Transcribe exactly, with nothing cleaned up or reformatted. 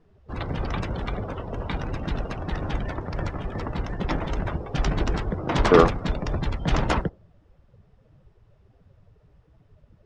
True.